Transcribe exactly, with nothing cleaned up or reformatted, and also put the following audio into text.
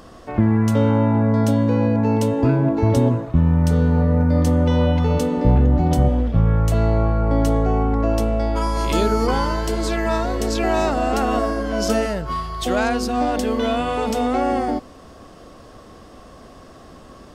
Tries hard to run.